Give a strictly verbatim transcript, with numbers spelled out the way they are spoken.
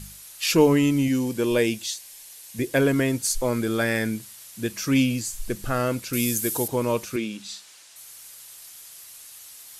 showing you the lakes, the elements on the land, the trees, the palm trees, the coconut trees.